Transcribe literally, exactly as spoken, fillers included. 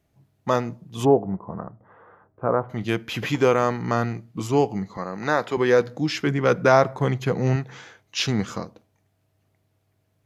من ذوق میکنم. طرف میگه پیپی دارم، من ذوق میکنم. نه، تو باید گوش بدی و درک کنی که اون چی میخواد.